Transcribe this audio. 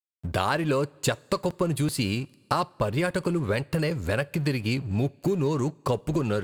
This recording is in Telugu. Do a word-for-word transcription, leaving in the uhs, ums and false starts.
దారిలో చెత్తకుప్పను చూసి ఆ పర్యాటకులు వెంటనే వెనక్కి తిరిగి ముక్కు, నోరు కప్పుకున్నారు.